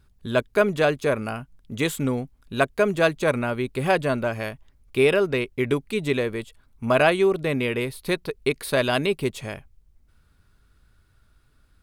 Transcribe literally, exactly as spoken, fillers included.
ਲੱਕਮ ਜਲ ਝਰਨਾ, ਜਿਸ ਨੂੰ ਲੱਕਮ ਜਲ ਝਰਨਾ ਵੀ ਕਿਹਾ ਜਾਂਦਾ ਹੈ, ਕੇਰਲ ਦੇ ਇਡੁੱਕੀ ਜ਼ਿਲ੍ਹੇ ਵਿੱਚ ਮਰਾਯੂਰ ਦੇ ਨੇੜੇ ਸਥਿਤ ਇੱਕ ਸੈਲਾਨੀ ਖਿੱਚ ਹੈ।